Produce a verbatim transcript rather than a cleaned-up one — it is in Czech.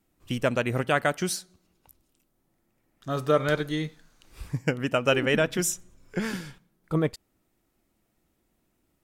Vítám tady Hroťáka, čus. Nazdar, nerdi. Vítám tady Vejda, čus. Komiks.